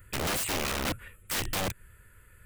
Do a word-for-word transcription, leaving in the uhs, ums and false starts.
National